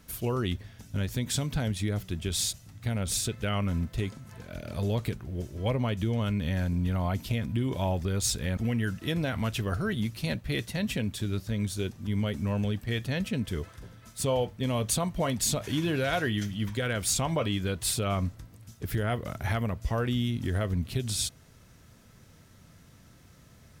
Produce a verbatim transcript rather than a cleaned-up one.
flurry. And I think sometimes you have to just kind of sit down and take a look at what am I doing, and you know I can't do all this. And when you're in that much of a hurry, you can't pay attention to the things that you might normally pay attention to. So you know at some point, either that or you, you've got to have somebody that's um, if you're have, having a party, you're having kids